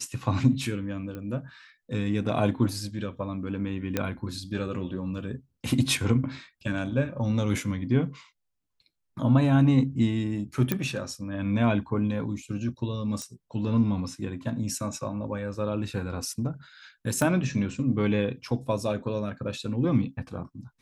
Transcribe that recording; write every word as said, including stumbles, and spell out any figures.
viski falan içiyorum yanlarında. E, ya da alkolsüz bira falan, böyle meyveli alkolsüz biralar oluyor. Onları içiyorum genelde. Onlar hoşuma gidiyor. Ama yani e, kötü bir şey aslında. Yani ne alkol ne uyuşturucu kullanılması, kullanılmaması gereken, insan sağlığına bayağı zararlı şeyler aslında. E, sen ne düşünüyorsun? Böyle çok fazla alkol alan arkadaşların oluyor mu etrafında?